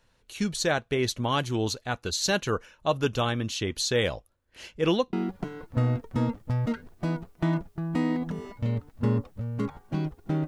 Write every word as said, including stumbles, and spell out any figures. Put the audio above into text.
CubeSat-based modules at the center of the diamond-shaped sail. It'll look...